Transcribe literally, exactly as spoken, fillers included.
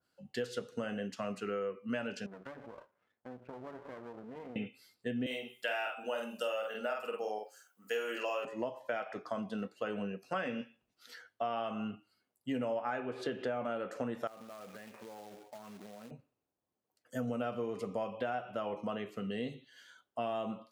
discipline in terms of the managing the workload. And so what does that really mean? It means that when the inevitable very large luck factor comes into play when you're playing, um, you know, I would sit down at a twenty thousand dollars bankroll ongoing. And whenever it was above that, that was money for me. Um,